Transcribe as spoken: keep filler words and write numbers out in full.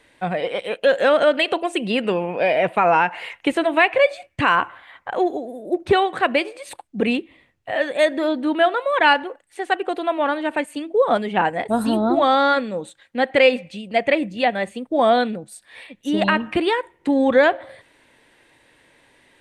Ah, Eu, eu, eu- eu nem tô conseguindo é, é, falar, porque você não vai acreditar o, o, o que eu acabei de descobrir é, é do, do meu namorado. Você sabe que eu tô namorando já faz cinco anos já, né? Cinco Aham, anos. Não é três dias, não é três dias, não, é cinco anos. E a sim. criatura